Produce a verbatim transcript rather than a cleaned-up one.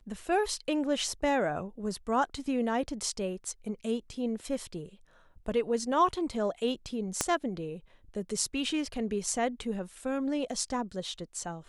The first English sparrow was brought to the United States in eighteen fifty, but it was not until eighteen seventy that the species can be said to have firmly established itself.